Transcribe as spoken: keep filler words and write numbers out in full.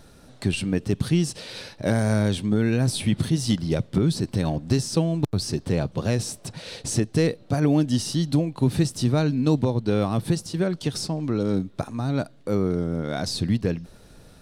que je m'étais prise, euh, je me la suis prise il y a peu, c'était en décembre, c'était à Brest, c'était pas loin d'ici, donc au festival No Border, un festival qui ressemble pas mal euh, à celui d'Albi.